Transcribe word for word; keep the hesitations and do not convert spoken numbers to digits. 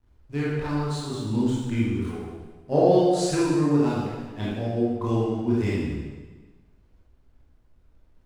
Their palace was most beautiful, all silver without and all gold within.